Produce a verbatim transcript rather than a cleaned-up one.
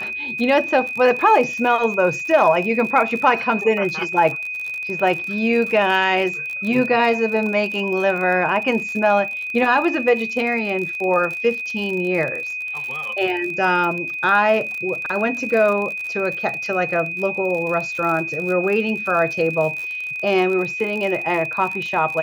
You know, it's so, well, it probably smells though still. Like you can probably, she probably comes in and she's like, she's like, you guys, you guys have been making liver. I can smell it. You know, I was a vegetarian for fifteen years. Oh, wow. And um, I, I went to go to a, to like a local restaurant and we were waiting for our table and we were sitting in a, at a coffee shop, like